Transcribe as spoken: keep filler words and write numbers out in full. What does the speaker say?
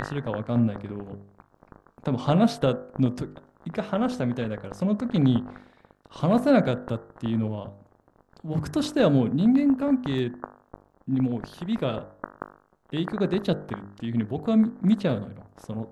走るか分かんないけど、多分話したのと一回話したみたいだから、その時に話せなかったっていうのは僕としてはもう人間関係にもひびが影響が出ちゃってるっていうふうに僕は見ちゃうのよ。その